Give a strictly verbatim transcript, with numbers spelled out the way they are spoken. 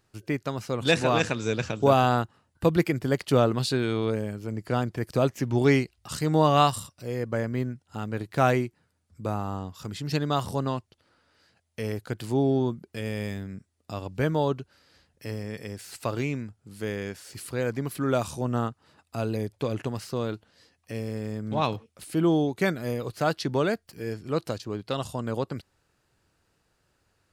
זה תהיה תומס הולך. לך על זה, לך על זה. הוא ה-public intellectual, מה שזה נקרא אינטלקטואל ציבורי, הכי מוערך בימין האמריקאי ב-חמישים שנים האחרונות. כתבו הרבה מאוד ספרים וספרי ילדים אפילו לאחרונה על תומס סואל. וואו. אפילו, כן, הוצאת שיבולת, לא הוצאת שיבולת, יותר נכון, רותם